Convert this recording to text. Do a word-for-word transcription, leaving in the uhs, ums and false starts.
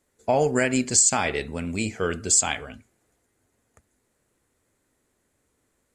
Already decided when we heard the siren.